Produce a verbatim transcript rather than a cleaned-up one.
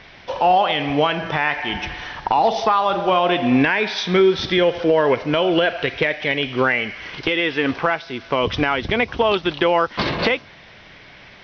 all in one package. All solid welded, nice smooth steel floor with no lip to catch any grain. It is impressive, folks. Now he's going to close the door, take